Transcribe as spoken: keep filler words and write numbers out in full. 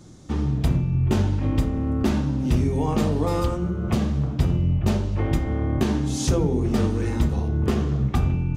You wanna run, so you ramble.